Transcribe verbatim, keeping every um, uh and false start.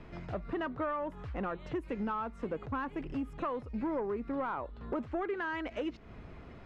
of pinup girls and artistic nods to the classic East Coast brewery throughout. With forty-nine H